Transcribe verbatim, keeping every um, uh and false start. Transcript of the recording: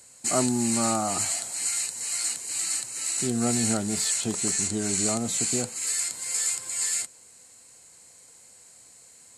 I'm uh, been running here on this particular computer, to be honest with you.